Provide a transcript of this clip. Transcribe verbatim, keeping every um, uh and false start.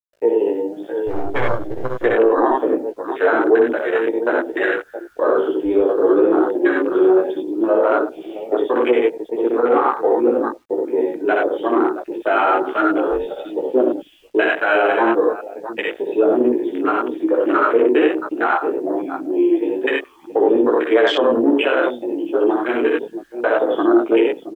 eh, se, se reconoce, se dan cuenta que necesitan tener cuando sus tíos problemas, tienen problemas de salud laboral, es porque ese problema problema, porque la persona que está usando esa situación la está alargando excesivamente sin una justificación agente, nada muy, muy evidente, o bien porque ya son muchas, muchas más grandes las personas que